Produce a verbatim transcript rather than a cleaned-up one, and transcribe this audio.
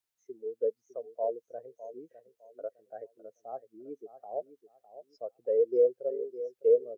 se muda de São Paulo para Recife para tentar recomeçar a vida e tal. Só que daí ele entra no esquema